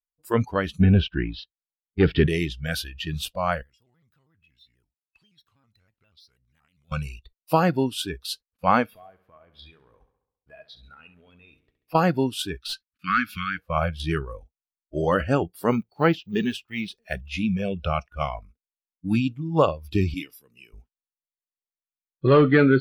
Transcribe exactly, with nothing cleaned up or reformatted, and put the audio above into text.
from Christ Ministries. If today's message inspires or encourages you, please contact us at nine one eight, five oh six, five five five zero. That's nine one eight, five oh six, five five five zero. Or help from Christ Ministries at gmail dot com. We'd love to hear from you. Hello again. This